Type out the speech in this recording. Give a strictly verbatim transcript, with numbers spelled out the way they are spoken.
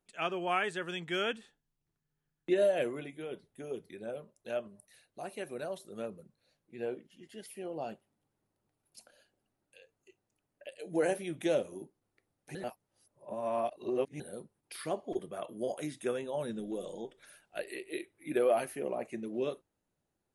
otherwise, everything good? Yeah, really good, good, you know. Um, like everyone else at the moment, you know, you just feel like wherever you go, people are, you know, troubled about what is going on in the world. It, it, you know, I feel like in the work